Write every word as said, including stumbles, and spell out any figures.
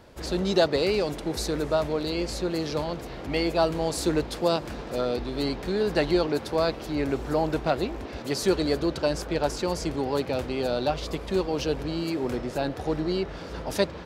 Ce nid d'abeilles, on trouve sur le bas-volet, sur les jantes, mais également sur le toit euh, du véhicule. D'ailleurs, le toit qui est le plan de Paris. Bien sûr, il y a d'autres inspirations si vous regardez euh, l'architecture aujourd'hui ou le design produit. En fait,